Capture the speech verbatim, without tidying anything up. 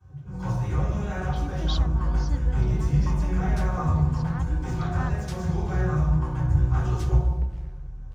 Typische Weise wird die letzte Woche von den Samen getragen.